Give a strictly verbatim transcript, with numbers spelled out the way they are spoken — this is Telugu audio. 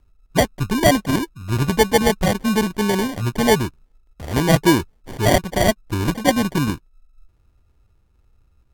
నా కుటుంబానికి గురువు దగ్గరలో పార్కింగ్ దొరుకుతుందని అనుకోలేదు, కానీ నాకు ఫ్లాట్ తేలికగా దొరికింది.